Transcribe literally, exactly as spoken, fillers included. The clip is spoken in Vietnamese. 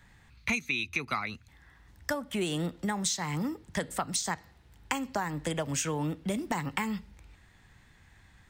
Thay vì kêu gọi câu chuyện nông sản, thực phẩm sạch, an toàn từ đồng ruộng đến bàn ăn,